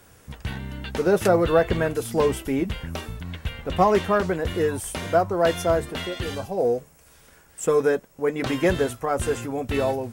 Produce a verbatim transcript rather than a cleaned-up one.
For this, I would recommend a slow speed. The polycarbonate is about the right size to fit in the hole, so that when you begin this process, you won't be all